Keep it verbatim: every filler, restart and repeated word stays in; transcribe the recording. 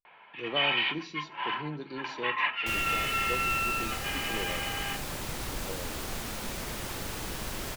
Der waarden plysjes it hynder ynset om de twa beskietings út te lêzen.